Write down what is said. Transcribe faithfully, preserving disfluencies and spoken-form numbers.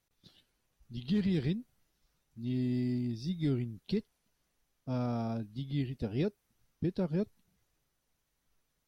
Digeriñ a rin, ne zigorin ket, ha digerit a reot. Petra a reot ?